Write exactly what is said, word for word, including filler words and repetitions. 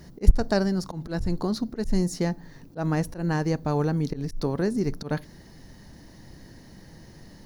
Esta tarde nos complacen con su presencia la maestra Nadia Paola Mireles Torres, directora